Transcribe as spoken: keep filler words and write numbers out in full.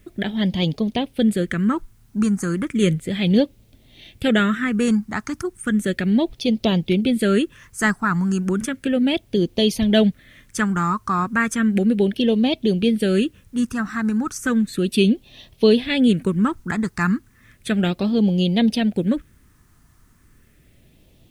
đã hoàn thành công tác phân giới cắm mốc biên giới đất liền giữa hai nước. Theo đó, hai bên đã kết thúc phân giới cắm mốc trên toàn tuyến biên giới dài khoảng một nghìn bốn trăm ki lô mét từ Tây sang Đông, trong đó có ba trăm bốn mươi tư ki lô mét đường biên giới đi theo hai mươi mốt sông suối chính, với hai nghìn cột mốc đã được cắm, trong đó có hơn một nghìn năm trăm cột mốc